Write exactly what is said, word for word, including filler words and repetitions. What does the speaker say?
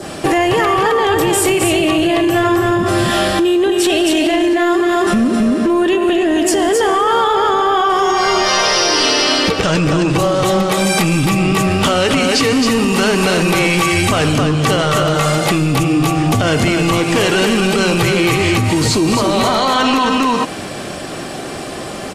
హరిచందనమే పలక అది మకరందమే కుసుమాలు